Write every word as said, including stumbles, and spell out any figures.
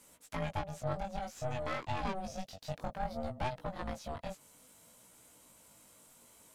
C'est un établissement dédié au cinéma et à la musique qui propose une belle programmation